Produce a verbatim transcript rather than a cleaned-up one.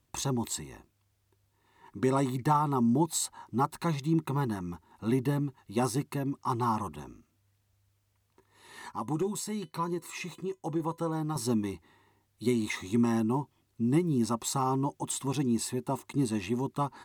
přemoci je. Byla jí dána moc nad každým kmenem, lidem, jazykem a národem. A budou se jí klanět všichni obyvatelé na zemi, jejichž jméno není zapsáno od stvoření světa v knize života